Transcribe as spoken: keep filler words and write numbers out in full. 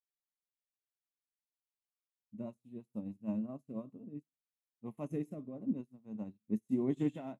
Dar sugestões, né. Nossa, eu adorei. Eu vou fazer isso agora mesmo, na verdade. Ver se hoje eu já